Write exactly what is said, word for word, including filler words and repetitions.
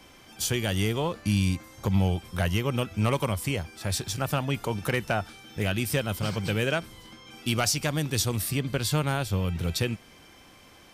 soy gallego y como gallego no, no lo conocía. O sea, es, es una zona muy concreta de Galicia, en la zona de Pontevedra, y básicamente son cien personas o entre ochenta